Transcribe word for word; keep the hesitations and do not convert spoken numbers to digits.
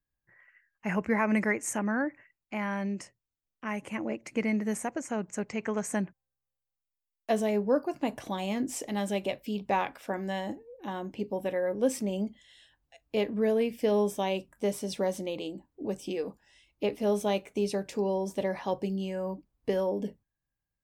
I hope you're having a great summer, and I can't wait to get into this episode, so take a listen. As I work with my clients and as I get feedback from the um, people that are listening, it really feels like this is resonating with you. It feels like these are tools that are helping you build